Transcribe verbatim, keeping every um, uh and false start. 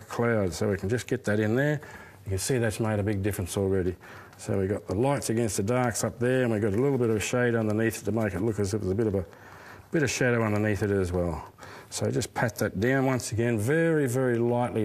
cloud, so we can just get that in there. You can see that's made a big difference already. So we've got the lights against the darks up there, and we've got a little bit of shade underneath it to make it look as if there's a bit of a bit of shadow underneath it as well. So just pat that down once again, very, very lightly.